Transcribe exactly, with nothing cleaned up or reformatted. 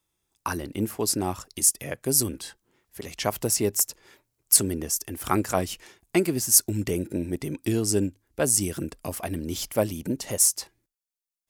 Allen Infos nach ist er gesund. Vielleicht schafft das jetzt, zumindest in Frankreich, ein gewisses Umdenken mit dem Irrsinn basierend auf einem nicht validen Test.